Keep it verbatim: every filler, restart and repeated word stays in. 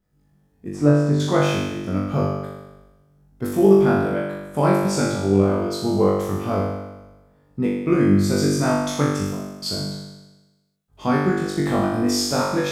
It's less discretion than a perk. Before the pandemic, five percent of all hours were worked from home. Nick Bloom says it's now twenty-five percent. Hybrid has become an established